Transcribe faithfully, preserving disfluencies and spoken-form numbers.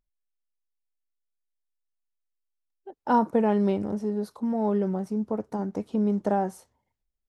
Ah, pero al menos eso es como lo más importante, que mientras